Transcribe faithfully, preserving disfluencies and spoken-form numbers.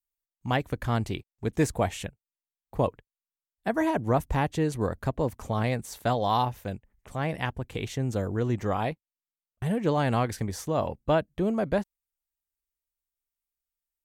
Mike Vacanti with this question, quote, ever had rough patches where a couple of clients fell off and client applications are really dry? I know July and August can be slow, but doing my best